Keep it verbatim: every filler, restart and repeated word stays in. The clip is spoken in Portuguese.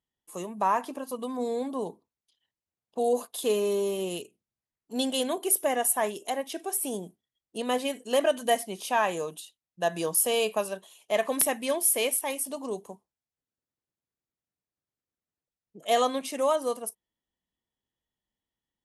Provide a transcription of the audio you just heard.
Foi um baque pra todo mundo, porque ninguém nunca espera sair. Era tipo assim, imagina, lembra do Destiny Child da Beyoncé? Com as- Era como se a Beyoncé saísse do grupo. Ela não tirou as outras.